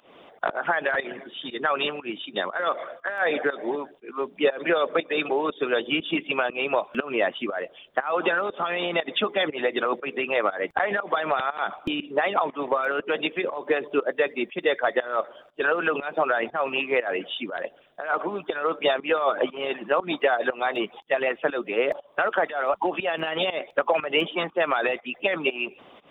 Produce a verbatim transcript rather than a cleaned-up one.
အဟန့်တိုင်းရှိတယ်နောက်နှင်းမှုတွေရှိနေပါအဲ့တော့အဲ့ဒီအတွက်ကိုပြန်ပြီးတော့ပိတ်သိမ်းဖို့ဆိုတော့ရေးချစီမံကိန်းပေါ့လုပ်နေရရှိပါတယ်ဒါကိုကျွန်တော်တို့ဆောင်ရွက်ရင်းနဲ့တချို့ကက်တွေလည်းကျွန်တော်တို့ပိတ်သိမ်းခဲ့ပါတယ်အဲ့ဒီနောက်ပိုင်းမှာဒီ nine October တို့twenty-fifth August တို့ attack တွေဖြစ်တဲ့ခါကျတော့ကျွန်တော်တို့လုပ်ငန်းဆောင်တာတွေနှောင့်နှေးခဲ့တာတွေရှိပါတယ်အဲ့တော့အခုကျွန်တော်တို့ပြန်ပြီးတော့အရင်လုပ်နေကြလုပ်ငန်းတွေပြန်လည်ဆက်လုပ်တယ်နောက်တစ်ခါကျတော့ကိုဖီအာနန်ရဲ့ recommendation ဆက်မှာလည်းဒီ camp တွေ